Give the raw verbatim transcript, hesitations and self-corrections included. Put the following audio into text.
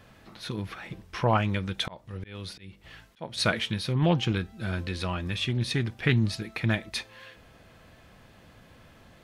sort of prying of the top reveals the top section. It's a modular uh, design. This, you can see the pins that connect